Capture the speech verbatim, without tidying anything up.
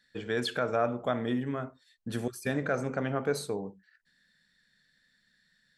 às vezes casado com a mesma, divorciando e casando com a mesma pessoa.